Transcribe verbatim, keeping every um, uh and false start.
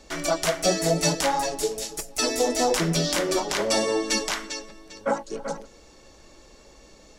Rock it, rock.